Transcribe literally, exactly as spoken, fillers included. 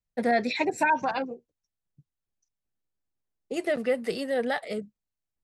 ده دي حاجة صعبة قوي. ايه ده بجد؟ ايه ده؟ لا.